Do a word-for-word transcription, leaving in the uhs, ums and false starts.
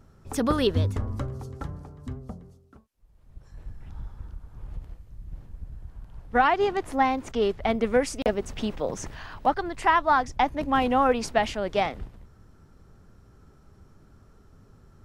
to believe it. Variety of its landscape and diversity of its peoples. Welcome to Travelog's Ethnic Minority Special again.